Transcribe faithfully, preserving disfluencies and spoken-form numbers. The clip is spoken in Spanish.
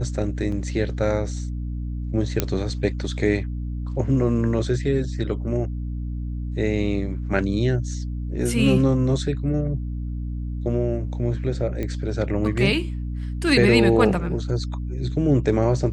bastante en ciertas, como en ciertos aspectos que, o no, no no sé si decirlo como eh, manías, es- no, Sí, no, no sé cómo, cómo, cómo expresar, expresarlo muy ok. bien, Tú dime, dime, pero, cuéntame. o sea, es, co- es como un tema bastante